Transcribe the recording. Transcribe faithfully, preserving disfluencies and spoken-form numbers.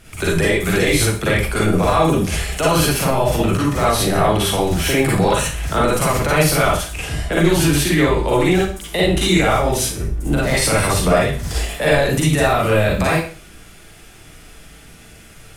we, de, we deze plek kunnen behouden. Dat is het verhaal van de broedplaats in de oude school Vinkenborg aan de Travertijnstraat. En bij ons in de studio Oline en Kira, want een extra gast bij, uh, die daarbij uh,